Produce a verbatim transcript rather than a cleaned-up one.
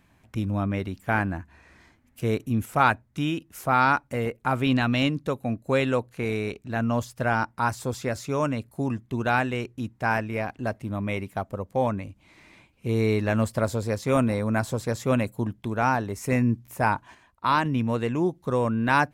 latinoamericana, che infatti fa eh, abbinamento con quello che la nostra Associazione Culturale Italia Latinoamerica propone. E la nostra associazione è un'associazione culturale senza animo di lucro, nata